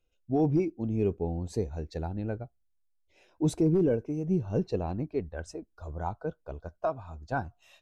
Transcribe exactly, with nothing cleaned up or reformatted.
वो भी उन्हीं रुपयों से हल चलाने लगा। उसके भी लड़के यदि हल चलाने के डर से घबराकर कलकत्ता भाग जाएं,